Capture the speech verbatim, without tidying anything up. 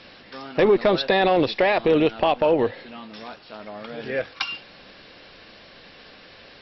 Maybe we come stand on the strap, it'll just pop over. On the right side already. Yeah.